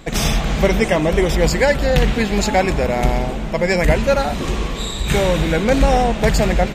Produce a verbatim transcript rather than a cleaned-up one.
Βρεθήκαμε λίγο σιγά σιγά και ελπίζουμε σε καλύτερα. Τα παιδιά ήταν καλύτερα, πιο δουλεμένα, παίξανε καλύτερα.